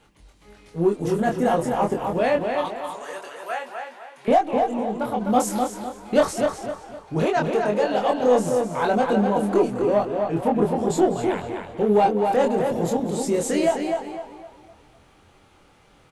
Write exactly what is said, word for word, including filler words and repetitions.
وشفناها كتير على صفحات الاخوان. يدعو ان منتخب مصر يخسر، وهنا بتتجلى ابرز علامات المنافقين اللي هو الفجر في الخصومه. يعني هو فاجر في خصومته السياسيه